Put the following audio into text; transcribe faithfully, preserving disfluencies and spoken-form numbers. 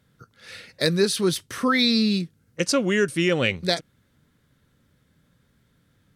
And this was pre... It's a weird feeling. That